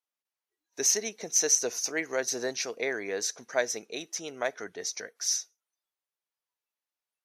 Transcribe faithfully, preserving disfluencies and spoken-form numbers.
The city consists of three residential areas comprising eighteen microdistricts.